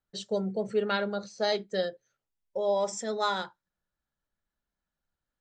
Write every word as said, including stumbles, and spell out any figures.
como confirmar uma receita ou sei lá,